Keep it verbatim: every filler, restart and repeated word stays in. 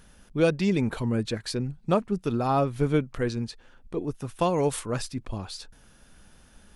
We are dealing, Comrade Jackson, not with the live, vivid present, but with the far-off, rusty past.